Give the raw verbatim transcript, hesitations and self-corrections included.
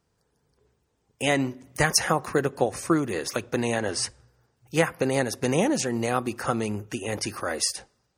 And that's how critical fruit is, like bananas. Yeah, bananas. Bananas are now becoming the Antichrist.